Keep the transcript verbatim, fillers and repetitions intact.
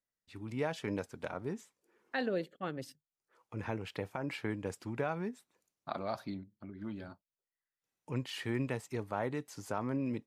Julia, schön, dass du da bist. Hallo, ich freue mich. Und hallo Stefan, schön, dass du da bist. Hallo Achim, hallo Julia. Und schön, dass ihr beide zusammen mit